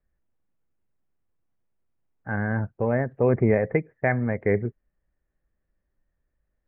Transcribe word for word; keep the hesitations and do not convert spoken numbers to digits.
À, tôi tôi thì lại thích xem mấy cái